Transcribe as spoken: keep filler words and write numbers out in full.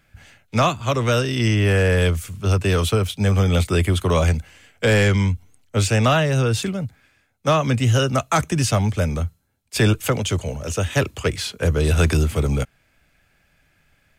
Nå, har du været i, øh, hvad hedder det, og så nævnte hun et eller andet sted, jeg kan huske, hvor du var hen. Øhm, og så sagde nej, jeg havde været i Silvan. Nå, men de havde nøjagtigt de samme planter til femogtyve kroner, altså halv pris af, hvad jeg havde givet for dem der.